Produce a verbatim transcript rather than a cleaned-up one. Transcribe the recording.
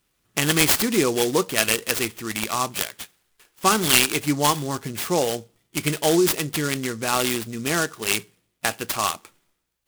Anime Studio will look at it as a three D object. Finally, if you want more control, you can always enter in your values numerically at the top.